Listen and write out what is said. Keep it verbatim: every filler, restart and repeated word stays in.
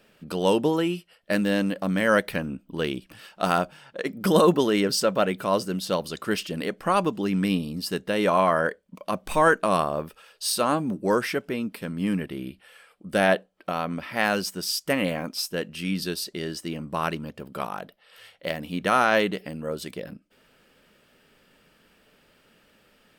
globally and then Americanly. Uh, globally, if somebody calls themselves a Christian, it probably means that they are a part of some worshiping community that um, has the stance that Jesus is the embodiment of God, and he died and rose again.